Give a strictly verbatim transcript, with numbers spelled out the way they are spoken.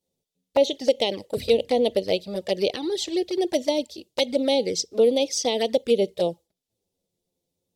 Πες ότι δεν κάνει κουφιό κανένα παιδάκι με καρδία. Άμα σου λέει ότι ένα παιδάκι πέντε μέρες μπορεί να έχει σαράντα πυρετό,